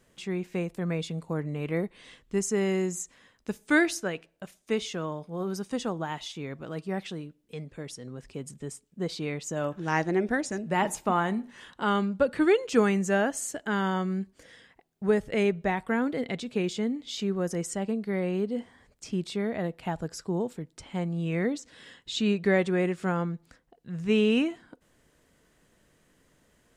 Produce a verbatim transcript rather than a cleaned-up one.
Faith Formation Coordinator. This is the first like official, well, it was official last year, but like you're actually in person with kids this, this year. So live and in person. That's fun. Um, but Corinne joins us um, with a background in education. She was a second grade teacher at a Catholic school for ten years. She graduated from the